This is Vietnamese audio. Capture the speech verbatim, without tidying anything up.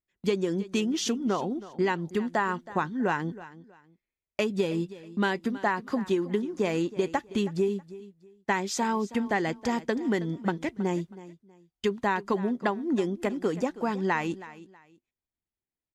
và những tiếng súng nổ làm chúng ta hoảng loạn. Ấy vậy mà chúng ta không chịu đứng dậy để tắt tivi. Tại sao chúng ta lại tra tấn mình bằng cách này? Chúng ta không muốn đóng những cánh cửa giác quan lại.